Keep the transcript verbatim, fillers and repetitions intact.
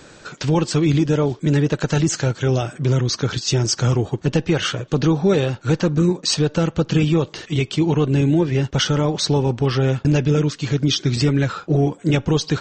творцаў і лідараў менавіта каталіцкага крыла беларускага хрысціянскага руху. Это першае. Па-другое, гэта быў святар-патрыёт, які ў роднай мове пашыраў слова Божае на беларускіх этнічных землях у няпростых